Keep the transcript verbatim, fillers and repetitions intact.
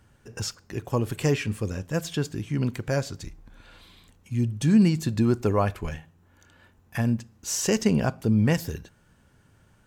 a, a qualification for that. That's just a human capacity. You do need to do it the right way. And setting up the method